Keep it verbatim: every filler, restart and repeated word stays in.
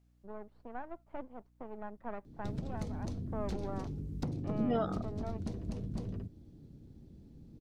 böyle bir şey var ve Ted hep sevilen karakterdi yani aşkı arıyor. Ee, ya.